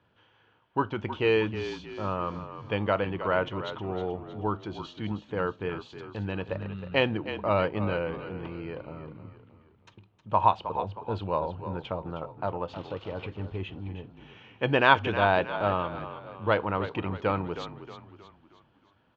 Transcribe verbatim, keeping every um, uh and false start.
worked with the kids, um, then got into graduate school, worked as a student therapist, and then at the end, uh, in the in the um, the hospital as well, in the child and adolescent psychiatric inpatient unit. And then after that, um, right when I was getting done with